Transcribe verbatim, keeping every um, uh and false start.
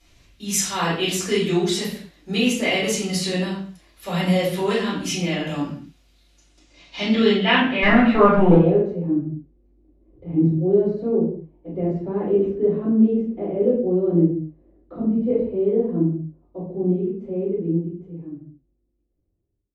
Israel elskede Josef mest af alle sine sønner, for han havde fået ham i sin alderdom. Han lod en lang ærmekjortel lave til ham. Da hans brødre så, at deres far elskede ham mest af alle brødrene, kom de til at hade ham og kunne ikke tale venligt til ham.